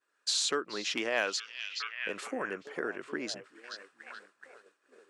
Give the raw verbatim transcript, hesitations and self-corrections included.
Certainly she has, and for an imperative reason.